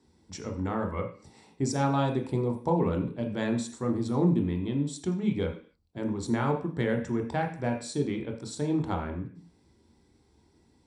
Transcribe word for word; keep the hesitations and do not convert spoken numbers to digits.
of Narva, his ally the King of Poland advanced from his own dominions to Riga, and was now prepared to attack that city at the same time